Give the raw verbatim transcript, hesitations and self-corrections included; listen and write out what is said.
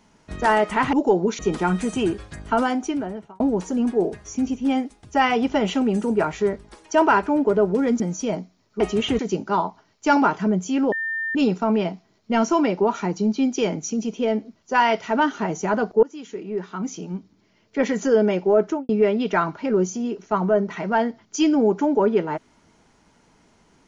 在台海如果无紧张之际，台湾金门防务司令部星期天在一份声明中表示，将把中国的无人舰线及时警告，将把它们击落。另一方面，两艘美国海军军舰星期天在台湾海峡的国际水域航行，这是自美国众议院议长佩洛西访问台湾激怒中国以来